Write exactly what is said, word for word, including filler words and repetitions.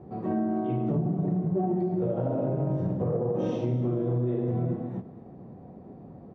Иду улетать прочь и были.